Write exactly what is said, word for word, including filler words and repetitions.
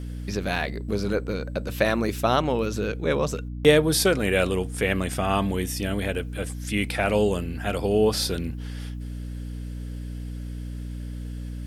He's a vag. Was it at the at the family farm, or was it, where was it? Yeah, it was certainly at our little family farm with, you know, we had a, a few cattle and had a horse and